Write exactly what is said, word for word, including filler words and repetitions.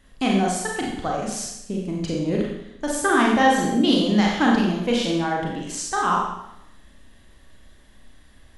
In the second place, he continued, the sign doesn't mean that hunting and fishing are to be stopped.